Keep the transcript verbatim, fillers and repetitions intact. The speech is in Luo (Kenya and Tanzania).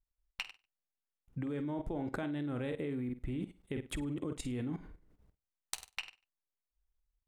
Dwe mopong' ka nenore e wi pi e chuny otieno.